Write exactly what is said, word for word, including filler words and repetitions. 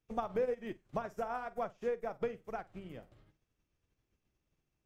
Mameire, mas a água chega bem fraquinha.